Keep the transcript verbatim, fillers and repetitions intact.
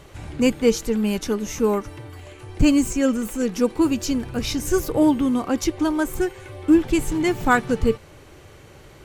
netleştirmeye çalışıyor. Tenis yıldızı Djokovic'in aşısız olduğunu açıklaması ülkesinde farklı tepki